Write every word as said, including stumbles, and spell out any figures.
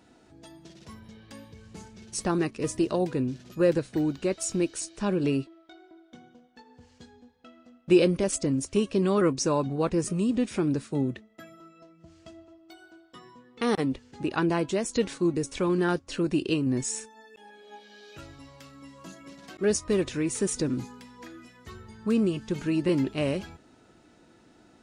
Stomach is the organ where the food gets mixed thoroughly. The intestines take in or absorb what is needed from the food, and the undigested food is thrown out through the anus. Respiratory system. We need to breathe in air